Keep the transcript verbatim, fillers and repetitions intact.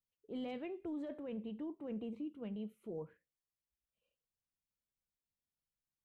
eleven twos are twenty-two, twenty-three, twenty-four.